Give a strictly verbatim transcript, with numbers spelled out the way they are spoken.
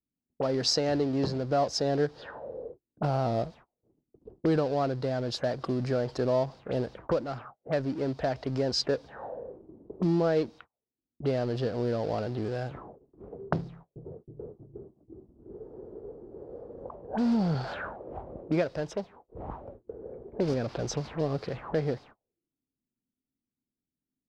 while you're sanding using the belt sander. Uh, we don't want to damage that glue joint at all, and putting a heavy impact against it might damage it, and we don't want to do that. You got a pencil? I think we got a pencil. Oh, okay, right here.